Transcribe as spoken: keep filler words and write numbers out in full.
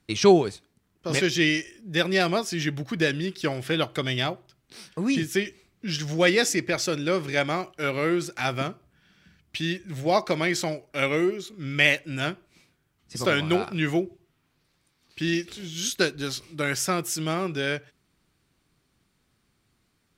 C'est chaud. Parce mais... que j'ai dernièrement, j'ai beaucoup d'amis qui ont fait leur coming out. Oui. Puis, tu sais, je voyais ces personnes-là vraiment heureuses avant. Puis voir comment ils sont heureuses maintenant, c'est, c'est un autre niveau. Puis juste de, de, d'un sentiment de...